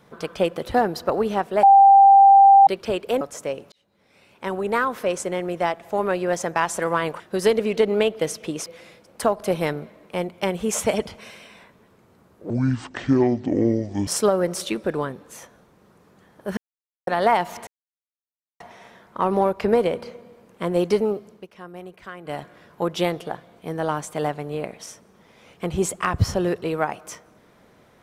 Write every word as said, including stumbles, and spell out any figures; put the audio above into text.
dictate the terms, but we have let dictate in stage. And we now face an enemy that former U S Ambassador Ryan, whose interview didn't make this piece, talked to him, and, and he said, we've killed all the slow and stupid ones. The that are left are more committed, and they didn't become any kinder or gentler in the last eleven years. And he's absolutely right.